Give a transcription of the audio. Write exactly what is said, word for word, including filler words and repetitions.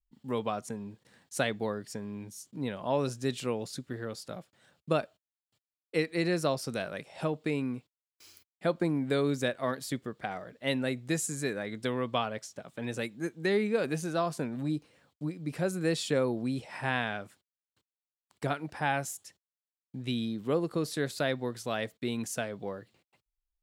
robots and cyborgs and, you know, all this digital superhero stuff. But it, it is also that, like, helping helping those that aren't super powered. And, like, this is it, like, the robotic stuff. And it's like, th- there you go. This is awesome. We we because of this show, we have gotten past the roller coaster of Cyborg's life being Cyborg